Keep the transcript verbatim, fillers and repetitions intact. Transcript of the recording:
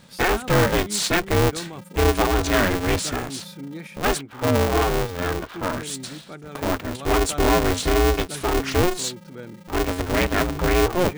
After its second involuntary recess, West Cornwallis and Hearst quarters once more resumed its functions under the Great Evergreen Oak